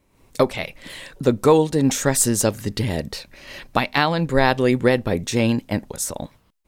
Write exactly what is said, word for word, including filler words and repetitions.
Okay, The Golden Tresses of the Dead by Alan Bradley, read by Jane Entwistle.